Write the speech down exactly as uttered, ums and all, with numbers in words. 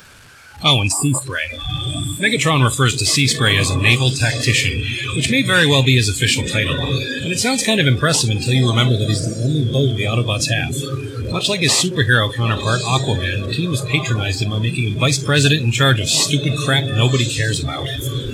Oh, and Sea Spray. Megatron refers to Sea Spray as a naval tactician, which may very well be his official title, and it sounds kind of impressive until you remember that he's the only boat the Autobots have. Much like his superhero counterpart, Aquaman, the team has patronized him by making him vice president in charge of stupid crap nobody cares about.